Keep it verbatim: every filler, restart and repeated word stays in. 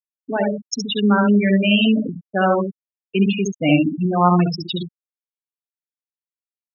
Like, Sister Mommy, your name is so interesting. You know, all my teachers